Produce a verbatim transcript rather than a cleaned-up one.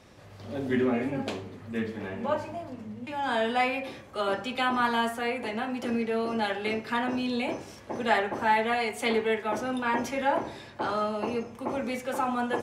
उनीहरूलाई टिकामाला सहित होइन मिठो मिठो उनीहरूले खान मिल्ने कुराहरू खुवाएर सेलिब्रेट गर्छौँ। मान्छे र यो कुकुर बिचको सम्बन्ध